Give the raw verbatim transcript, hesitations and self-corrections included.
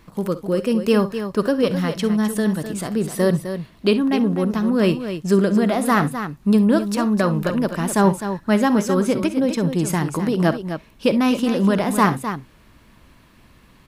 khu vực cuối kênh Tiêu thuộc các huyện Hà Trung, Nga Sơn và thị xã Bỉm Sơn. Đến hôm nay mùng bốn tháng mười, dù lượng mưa đã giảm nhưng nước trong đồng vẫn ngập khá sâu. Ngoài ra một số diện tích nuôi trồng thủy sản cũng bị ngập. Hiện nay khi lượng mưa đã giảm,